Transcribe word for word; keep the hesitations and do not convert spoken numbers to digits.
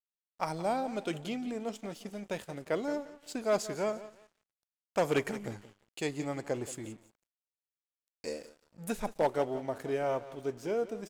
Αλλά με τον Gimli, ενώ στην αρχή δεν τα είχαν καλά, σιγά σιγά τα βρήκανε και γίνανε καλοί φίλοι. Ε, δεν θα πω κάπου μακριά που δεν ξέρετε,